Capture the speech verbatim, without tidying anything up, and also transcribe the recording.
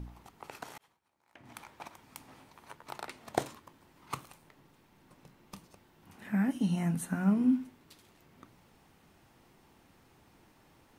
Hi, handsome.